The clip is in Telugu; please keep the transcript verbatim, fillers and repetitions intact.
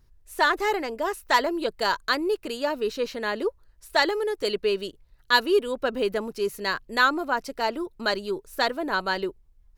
సాధారణంగా స్థలం యొక్క అన్ని క్రియా విశేషణాలు స్థలమును తెలిపేవి, అవి రూపభేదము చేసిన నామవాచకాలు మరియు సర్వనామాలు.